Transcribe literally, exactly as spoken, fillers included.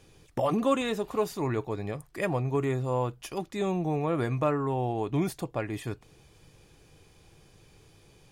먼 거리에서 크로스를 올렸거든요. 꽤 먼 거리에서 쭉 띄운 공을 왼발로 논스톱 발리 슛.